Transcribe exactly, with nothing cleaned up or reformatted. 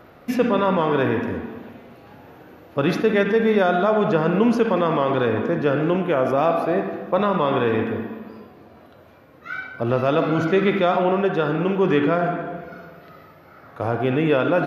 से पनाह मांग रहे थे। फरिश्ते कहते कि या अल्लाह वो जहन्नुम से पनाह मांग रहे थे, जहन्नुम के अजाब से पनाह मांग रहे थे। अल्लाह ताला पूछते कि क्या उन्होंने जहन्नुम को देखा है? कहा कि नहीं या अल्लाह